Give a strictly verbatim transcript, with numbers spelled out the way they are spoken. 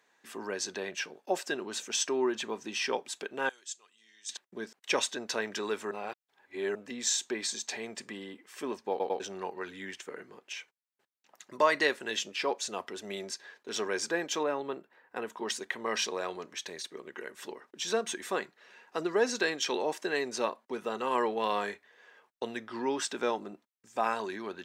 for residential. Often it was for storage above these shops, but now it's not used, with just-in-time delivery here. These spaces tend to be full of boxes and not really used very much. By definition, shops and uppers means there's a residential element and of course the commercial element, which tends to be on the ground floor, which is absolutely fine. And the residential often ends up with an R O I on the gross development value, or the